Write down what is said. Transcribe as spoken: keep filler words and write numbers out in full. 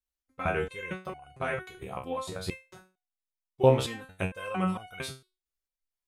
päädyin kirjoittamaan päiväkirjaa vuosia sitten. Huomasin, että elämän hankalissa